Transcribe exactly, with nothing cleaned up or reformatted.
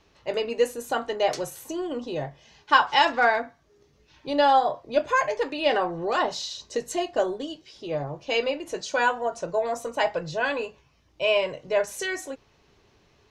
And maybe this is something that was seen here. However, you know, your partner could be in a rush to take a leap here, okay? Maybe to travel, to go on some type of journey, and they're seriously